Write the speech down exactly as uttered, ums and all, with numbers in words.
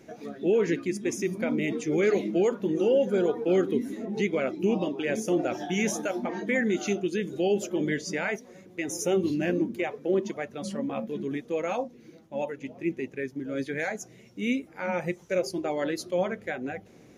Hoje aqui especificamente o aeroporto, novo aeroporto de Guaratuba, ampliação da pista para permitir inclusive voos comerciais, pensando, né, no que a ponte vai transformar todo o litoral, uma obra de trinta e três milhões de reais, e a recuperação da orla histórica, né,